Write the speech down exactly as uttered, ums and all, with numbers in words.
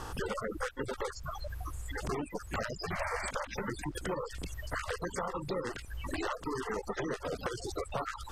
It's out of date. The operator of the vehicle places the